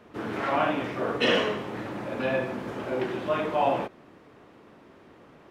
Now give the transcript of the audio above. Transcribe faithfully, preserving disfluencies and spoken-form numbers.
Finding a short code, and then it was just like calling.